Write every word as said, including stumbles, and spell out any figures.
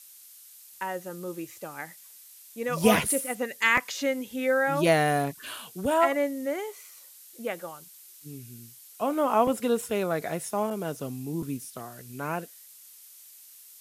as a movie star, you know, yes. or just as an action hero. Yeah. Well, and in this, yeah, go on. Mm-hmm. Oh no, I was gonna say like I saw him as a movie star, not